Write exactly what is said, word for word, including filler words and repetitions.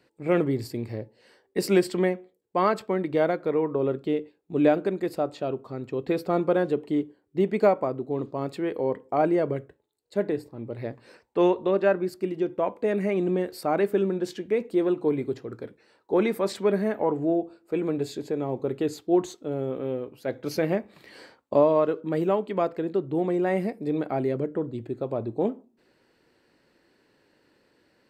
रणवीर सिंह है। इस लिस्ट में पाँच पॉइंट ग्यारह करोड़ डॉलर के मूल्यांकन के साथ शाहरुख खान चौथे स्थान पर हैं, जबकि दीपिका पादुकोण पाँचवें और आलिया भट्ट छठे स्थान पर है। तो दो हज़ार बीस के लिए जो टॉप टेन है इनमें सारे फिल्म इंडस्ट्री के केवल कोहली को छोड़कर, कोहली फर्स्ट पर हैं और वो फिल्म इंडस्ट्री से ना होकर के स्पोर्ट्स सेक्टर से हैं। और महिलाओं की बात करें तो दो महिलाएं हैं जिनमें आलिया भट्ट और दीपिका पादुकोण।